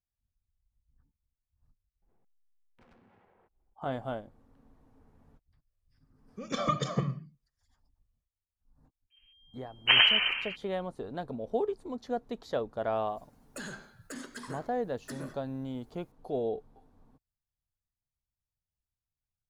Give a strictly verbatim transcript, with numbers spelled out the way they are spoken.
はいはい。いや、めちゃくちゃ違いますよ。なんかもう法律も違ってきちゃうから、またいだ瞬間に結構